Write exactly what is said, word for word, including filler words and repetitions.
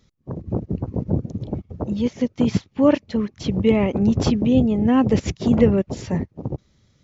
Если ты испортил тебя, ни тебе не надо скидываться.